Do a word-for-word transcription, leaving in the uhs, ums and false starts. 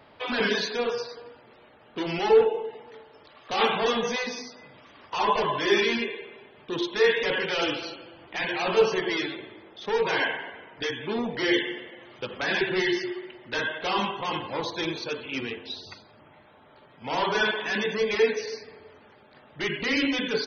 Ministers to move conferences out of Delhi to state capitals and other cities so that they do get the benefits that come from hosting such events. More than anything else, we deal with the